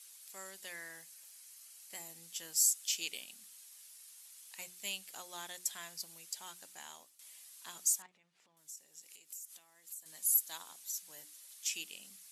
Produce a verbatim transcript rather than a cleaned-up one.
further than just cheating. I think a lot of times when we talk about outside influences, it starts and it stops with cheating.